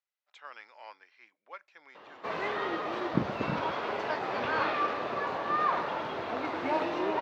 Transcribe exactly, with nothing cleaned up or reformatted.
turning on the heat. What can we do?